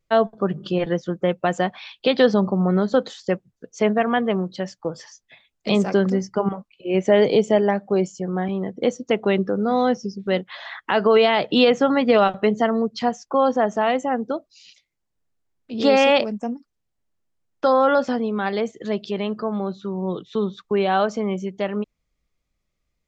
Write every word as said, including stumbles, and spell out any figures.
porque resulta y pasa que ellos son como nosotros, se, se enferman de muchas cosas. Exacto. Entonces, como que esa, esa es la cuestión, imagínate, eso te cuento, no, estoy súper agobiada y eso me lleva a pensar muchas cosas, ¿sabes, Santo? Y eso, Que cuéntame. todos los animales requieren como su, sus cuidados en ese término